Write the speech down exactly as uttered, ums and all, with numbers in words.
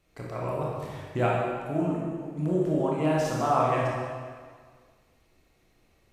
tavalla. Ja kun muu puu on jäässä, maa on jäässä,